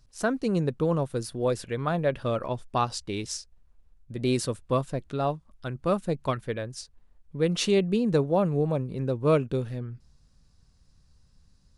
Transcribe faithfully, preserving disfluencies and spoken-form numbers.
Something in the tone of his voice reminded her of past days, the days of perfect love and perfect confidence, when she had been the one woman in the world to him.